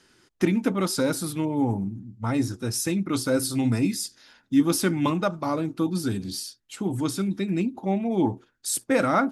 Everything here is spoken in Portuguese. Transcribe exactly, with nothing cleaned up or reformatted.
trinta processos no, mais até cem processos no mês, e você manda bala em todos eles. Tipo, você não tem nem como esperar